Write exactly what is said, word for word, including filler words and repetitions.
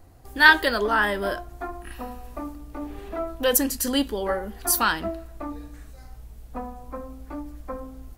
Not gonna lie, but that's into Talipo, or it's fine.